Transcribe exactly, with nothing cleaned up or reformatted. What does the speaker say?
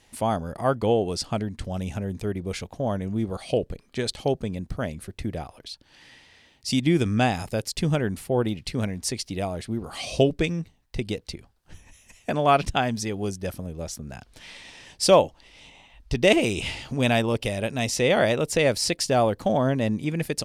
farmer, our goal was one hundred twenty, one hundred thirty bushel corn, and we were hoping, just hoping and praying for two dollars. So you do the math, that's two hundred forty to two hundred sixty dollars we were hoping to get to. And a lot of times it was definitely less than that. So today, when I look at it and I say, all right, let's say I have six dollars corn, and even if it's